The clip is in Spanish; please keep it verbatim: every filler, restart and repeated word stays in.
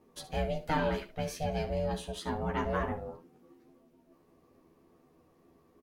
evitan la especie debido a su sabor amargo.